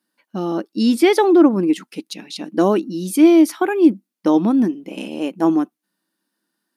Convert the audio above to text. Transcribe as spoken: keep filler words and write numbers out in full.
어 이제 정도로 보는 게 좋겠죠. 그죠? "너 이제 서른이 넘었는데 넘었"